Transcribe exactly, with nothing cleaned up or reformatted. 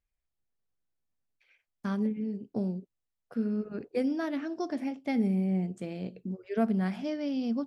나는 어 그 옛날에 한국에 살 때는 이제 뭐 유럽이나 해외에